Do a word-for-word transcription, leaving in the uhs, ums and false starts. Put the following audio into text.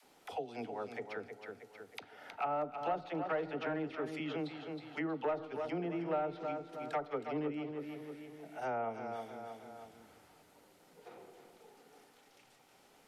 pulls into our picture. Uh, blessed in Christ, a journey through Ephesians. We were blessed with unity last week. We talked about unity. Um,